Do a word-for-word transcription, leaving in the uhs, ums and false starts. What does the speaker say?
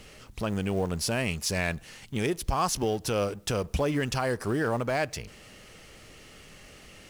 playing the New Orleans Saints. And, you know, it's possible to to play your entire career on a bad team.